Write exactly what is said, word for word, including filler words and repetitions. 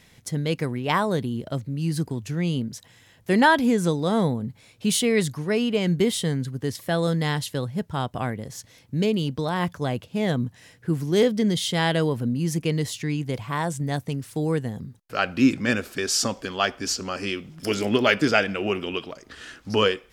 to make a reality of musical dreams. They're not his alone. He shares great ambitions with his fellow Nashville hip-hop artists, many black like him, who've lived in the shadow of a music industry that has nothing for them. I did manifest something like this in my head. It was going to look like this. I didn't know what it was going to look like. But